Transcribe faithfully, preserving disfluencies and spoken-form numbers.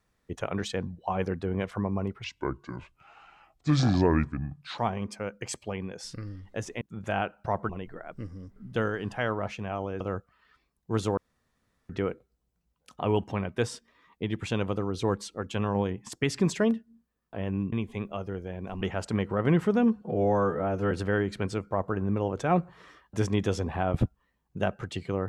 to understand why they're doing it from a money perspective. Disney's not even trying to explain this mm-hmm. as that proper money grab. Mm-hmm. Their entire rationale is other resorts do it. I will point out this: eighty percent of other resorts are generally space constrained, and anything other than um, it has to make revenue for them, or either it's a very expensive property in the middle of a town. Disney doesn't have that particular